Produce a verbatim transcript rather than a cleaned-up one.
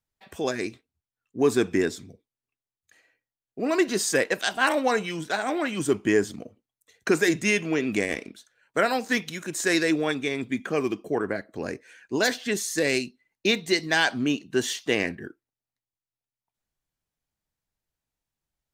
play was abysmal. Well, let me just say, if, if I don't want to use, I don't want to use abysmal because they did win games, but I don't think you could say they won games because of the quarterback play. Let's just say it did not meet the standard.